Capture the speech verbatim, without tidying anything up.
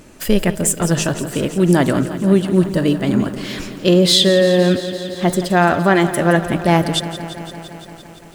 Féket az, az a satúfék, úgy nagyon, úgy, úgy tövékbe nyomod. És hát, hogyha van egyszer valakinek lehetőség